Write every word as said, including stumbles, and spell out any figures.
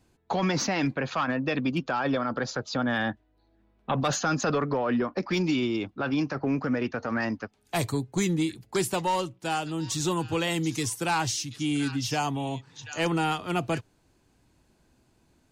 come sempre fa nel Derby d'Italia, una prestazione abbastanza d'orgoglio, e quindi l'ha vinta comunque meritatamente. Ecco, quindi questa volta non ci sono polemiche, strascichi, diciamo, è una, è una partita